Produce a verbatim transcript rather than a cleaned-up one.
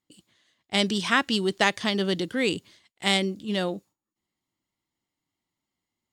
and be happy with that kind of a degree. And, you know,